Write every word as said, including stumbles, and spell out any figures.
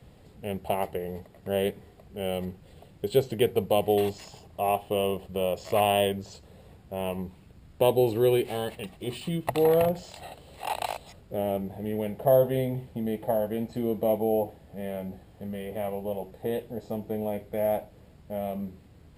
and popping, right? Um, it's just to get the bubbles off of the sides. Um, bubbles really aren't an issue for us. Um, I mean, when carving, you may carve into a bubble and it may have a little pit or something like that. Um,